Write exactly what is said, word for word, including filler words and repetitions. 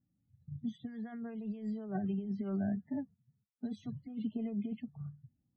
Üstümüzden böyle geziyorlardı, geziyorlardı. Burası çok tehlikeli, bir de çok